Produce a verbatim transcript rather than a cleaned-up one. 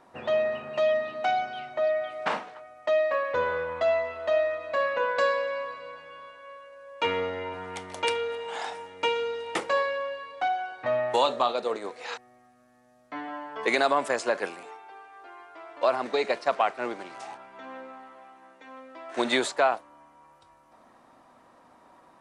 बहुत भागा दौड़ी हो गया, लेकिन अब हम फैसला कर लिए और हमको एक अच्छा पार्टनर भी मिल गया। पूंजी उसका,